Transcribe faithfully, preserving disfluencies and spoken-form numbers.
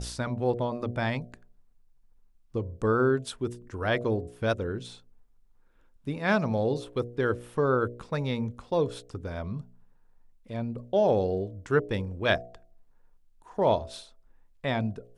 assembled on the bank, the birds with draggled feathers, the animals with their fur clinging close to them, and all dripping wet, cross and